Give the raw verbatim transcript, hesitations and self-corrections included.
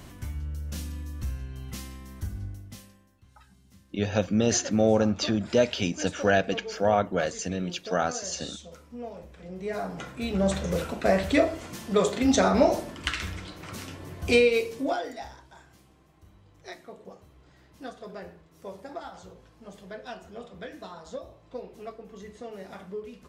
You have missed more than two decades of rapid progress in image processing. Noi prendiamo il nostro bel coperchio, lo stringiamo e voilà! Ecco qua, il nostro bel portavaso, il nostro bel, anzi il nostro bel vaso con una composizione arboricola.